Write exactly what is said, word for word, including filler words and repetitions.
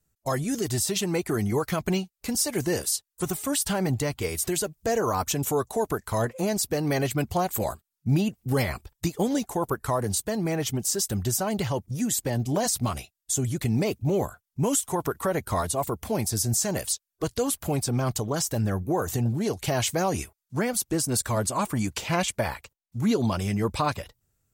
Are you the decision maker in your company? Consider this. For the first time in decades, there's a better option for a corporate card and spend management platform. Meet Ramp, the only corporate card and spend management system designed to help you spend less money so you can make more. Most corporate credit cards offer points as incentives, but those points amount to less than their worth in real cash value. Ramp's business cards offer you cash back, real money in your pocket.